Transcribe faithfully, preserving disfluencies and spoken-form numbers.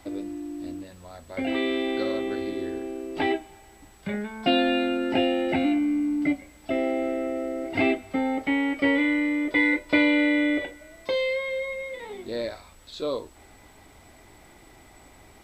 and then my back, go over here. Yeah, so